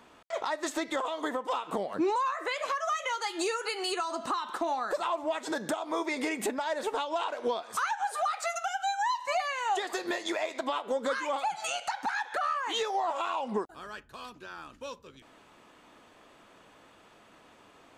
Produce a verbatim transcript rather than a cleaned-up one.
I just think you're hungry for popcorn. Marvin, how do I know that you didn't eat all the popcorn? Because I was watching the dumb movie and getting tinnitus from how loud it was. I was watching the movie with you! Just admit you ate the popcorn because you were hungry. I didn't eat the popcorn! You were hungry! All right, calm down, both of you.